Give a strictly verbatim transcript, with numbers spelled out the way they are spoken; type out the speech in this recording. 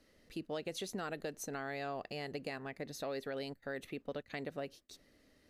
people. Like, it's just not a good scenario. And again, like, I just always really encourage people to kind of like